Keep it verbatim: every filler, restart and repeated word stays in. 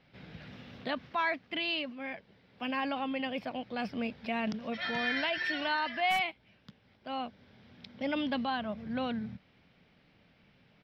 The part three. Panalo kami ng isang classmate dyan. Or four likes. Grabe! Ito. Minam Dabaro. Lol.